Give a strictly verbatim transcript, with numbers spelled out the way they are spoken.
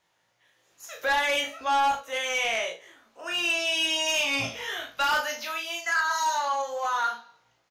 Space Martin! Whee! Bowser Junior now!